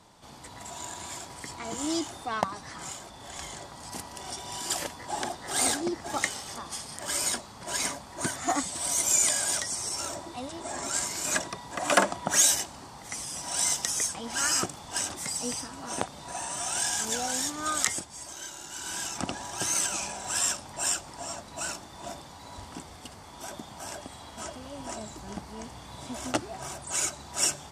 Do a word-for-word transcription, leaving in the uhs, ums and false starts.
I need frog. I need frog. I need I have. I have. I have.